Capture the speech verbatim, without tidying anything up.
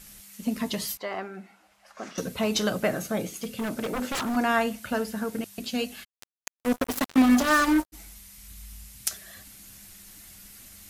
I think I just um, scrunched up the page a little bit, that's why it's sticking up, but it will flatten when I close the Hobonichi. We'll put the second one down.